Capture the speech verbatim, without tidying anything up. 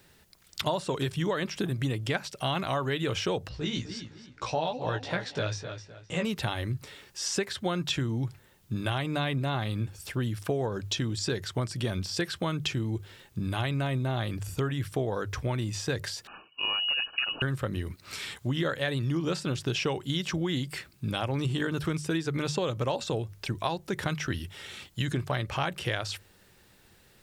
Also, if you are interested in being a guest on our radio show, please call or text us anytime, six one two, nine nine nine, three four two six. Once again, six one two, nine nine nine, three four two six. Hearing from you. We are adding new listeners to the show each week, not only here in the Twin Cities of Minnesota, but also throughout the country. You can find podcasts